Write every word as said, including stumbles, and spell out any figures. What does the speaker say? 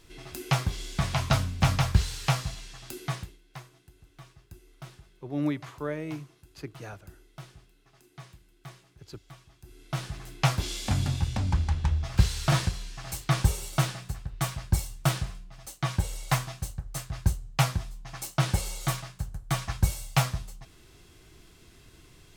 But when we pray together, it's a